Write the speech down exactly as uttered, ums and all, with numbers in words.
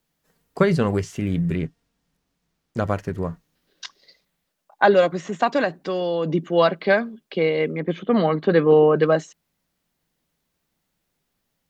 Quali sono questi libri da parte tua? Allora, quest'estate ho letto Deep Work, che mi è piaciuto molto, devo, devo essere